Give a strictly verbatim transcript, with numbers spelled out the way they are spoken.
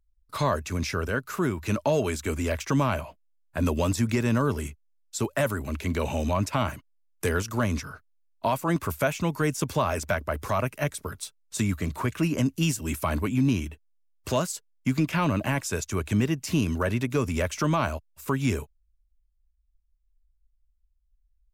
Card to ensure their crew can always go the extra mile. And the ones who get in early so everyone can go home on time. There's Grainger, offering professional-grade supplies backed by product experts so you can quickly and easily find what you need. Plus, you can count on access to a committed team ready to go the extra mile for you.